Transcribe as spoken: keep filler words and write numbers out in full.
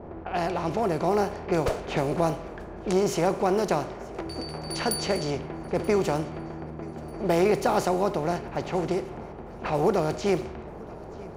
誒南方嚟講咧，叫做長棍。現時嘅棍咧就係七尺二嘅標準，尾嘅揸手嗰度咧係粗啲，頭嗰度就尖。